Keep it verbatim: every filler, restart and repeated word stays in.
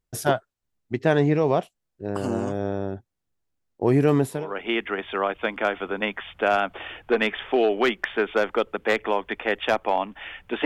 Mesela bir tane hero var. Uh-huh. Ee, o hero mesela or a hairdresser, I think, over the next uh, the next four weeks as they've got the backlog to catch up on. Does